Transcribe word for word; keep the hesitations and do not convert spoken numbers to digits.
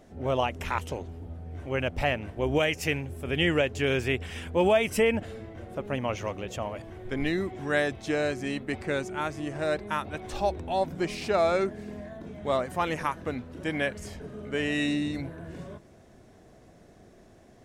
We're like cattle. We're in a pen. We're waiting for the new red jersey. We're waiting for Primož Roglič, aren't we? The new red jersey, because as you heard at the top of the show, well, it finally happened, didn't it? The